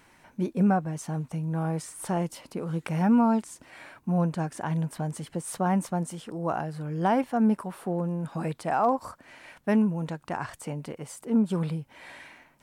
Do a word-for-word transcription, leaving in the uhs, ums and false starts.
Wie immer bei Something Neues Zeit die Ulrike Helmholtz, montags einundzwanzig bis zweiundzwanzig Uhr, also live am Mikrofon, heute auch, wenn Montag der achtzehnte ist im Juli.